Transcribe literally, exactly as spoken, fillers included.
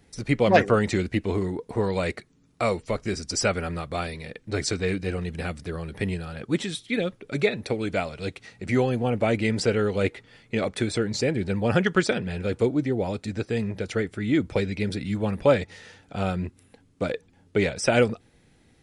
So the people I'm right. referring to are the people who who are like, oh, fuck this, it's a seven, I'm not buying it. Like, so they they don't even have their own opinion on it, which is, you know, again, totally valid. Like, if you only want to buy games that are, like, you know, up to a certain standard, then one hundred percent, man. Like, vote with your wallet, do the thing that's right for you, play the games that you want to play. Um, but, but yeah, so I don't,